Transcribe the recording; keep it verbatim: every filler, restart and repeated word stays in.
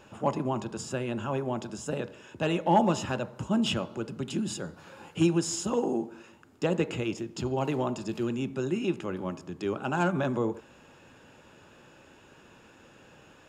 what he wanted to say and how he wanted to say it, that he almost had a punch-up with the producer. He was so dedicated to what he wanted to do, and he believed what he wanted to do. And I remember